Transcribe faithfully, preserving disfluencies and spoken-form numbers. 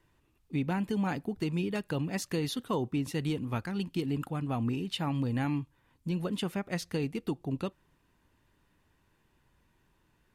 Ủy ban Thương mại Quốc tế Mỹ đã cấm ét ca xuất khẩu pin xe điện và các linh kiện liên quan vào Mỹ trong mười năm, nhưng vẫn cho phép ét ca tiếp tục cung cấp